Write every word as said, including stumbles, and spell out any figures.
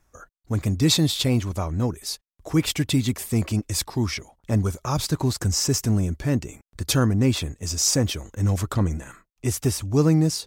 When conditions change without notice, quick strategic thinking is crucial. And with obstacles consistently impending, determination is essential in overcoming them. It's this willingness,